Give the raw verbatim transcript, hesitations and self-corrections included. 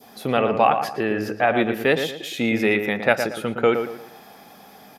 Swim Out of the Box is Abby the Fish. She's a fantastic swim coach.